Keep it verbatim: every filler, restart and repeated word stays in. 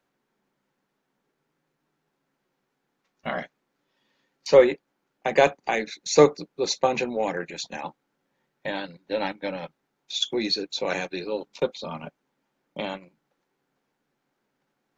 All right. So I got, I soaked the sponge in water just now, and then I'm going to squeeze it so I have these little tips on it. And